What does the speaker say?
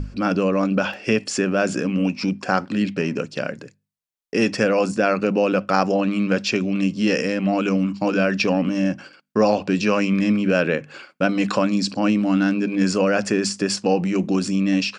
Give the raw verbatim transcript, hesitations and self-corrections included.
مداران به حفظ وضع موجود تقلیل پیدا کرده. اعتراض در قبال قوانین و چگونگی اعمال اونها در جامعه راه به جایی نمیبره و مکانیزم‌هایی مانند نظارت استصوابی و گزینش